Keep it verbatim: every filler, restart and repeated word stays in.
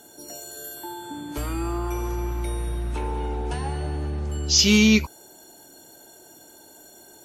西